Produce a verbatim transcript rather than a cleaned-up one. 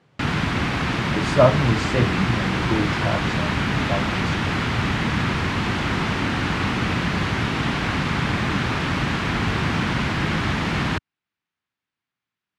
The sun was setting when the boys started on the babies.